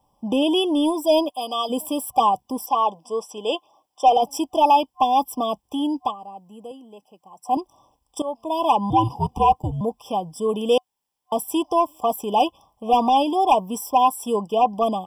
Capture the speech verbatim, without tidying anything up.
daily news end एनालिसिसका Tushar जोशीले चलचित्रलाई पाँचमा तीन तारा दिँदै लेखेका छन्, चोपडा र मल्होत्राको मुख्य जोडीले हसीतो फसीलाई रमाइलो र विश्वासयोग्य बना